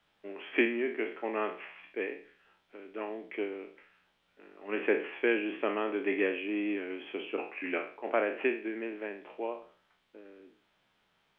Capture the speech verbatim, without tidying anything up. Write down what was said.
on sait mieux que ce qu'on anticipait. Euh, donc, euh, on est satisfait justement de dégager euh, ce surplus-là. Comparatif deux mille vingt-trois, euh,